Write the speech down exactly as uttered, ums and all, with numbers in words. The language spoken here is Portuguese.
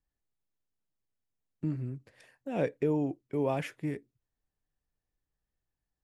Uhum. Ah, eu, eu acho que